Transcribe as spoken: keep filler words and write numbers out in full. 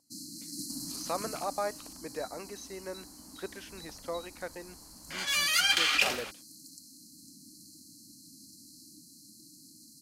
Zusammenarbeit mit der angesehenen britischen Historikerin Lucy Peter Catlett.